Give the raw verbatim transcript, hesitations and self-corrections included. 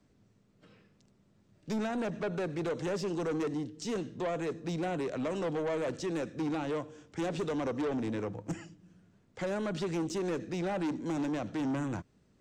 သီလနဲ့ပတ်သက်ပြီးတော့ဘုရားရှင်ကိုယ်တော်မြတ်ကြီးကျင့်သွားတဲ့သီလတွေအလောင်းတော်ဘဝကကျင့်တဲ့သီလရောဘုရားဖြစ်တော်မှာတော့ပြောမနေနဲ့တော့ပေါ့ဘုရားမဖြစ်ခင်ကျင့်တဲ့သီလတွေမှန်သမျှပင်ပန်းလား